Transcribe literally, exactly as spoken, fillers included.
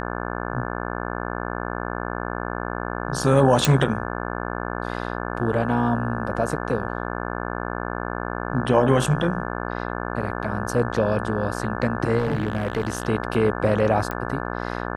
Sir Washington. पूरा नाम बता सकते हो? George Washington. Correct answer, George Washington थे यूनाइटेड स्टेट के पहले राष्ट्रपति।